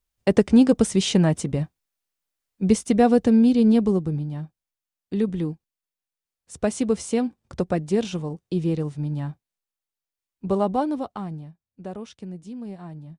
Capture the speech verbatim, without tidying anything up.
Эта книга посвящена тебе. Без тебя в этом мире не было бы меня. Люблю. Спасибо всем, кто поддерживал и верил в меня. Балабанова Аня, Дорожкина Дима и Аня.